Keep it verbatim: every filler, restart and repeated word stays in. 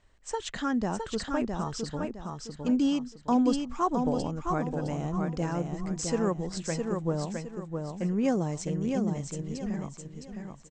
Such conduct, Such was, conduct quite possible, was quite possible, indeed, possible. almost indeed, probable almost on the part of a man endowed with considerable strength of will, and realizing, and realizing his perils.